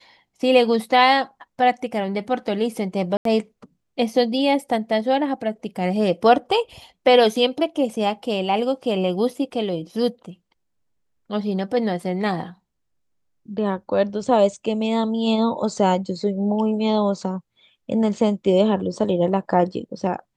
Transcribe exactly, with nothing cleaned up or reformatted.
Si le gusta practicar un deporte, listo, entonces vas a ir estos días, tantas horas a practicar ese deporte, pero siempre que sea que él algo que le guste y que lo disfrute. O si no, pues no hacer nada. De acuerdo, ¿sabes qué me da miedo? O sea, yo soy muy miedosa en el sentido de dejarlo salir a la calle. O sea,